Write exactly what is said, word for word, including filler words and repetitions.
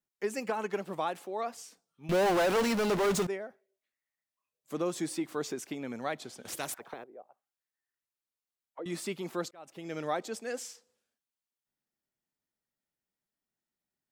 Isn't God going to provide for us more readily than the birds of the air? For those who seek first his kingdom and righteousness, that's the caveat. Are you seeking first God's kingdom and righteousness?